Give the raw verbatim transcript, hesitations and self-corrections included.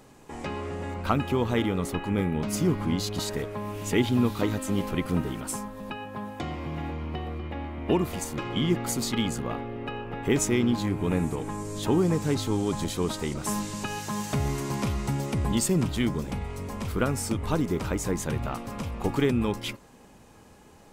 環境配慮の側面を強く意識して製品の開発に取り組んでいます。オルフィス イーエックス シリーズはへいせいにじゅうごねんど省エネ大賞を受賞しています。にせんじゅうごねんフランス・パリで開催された国連の気候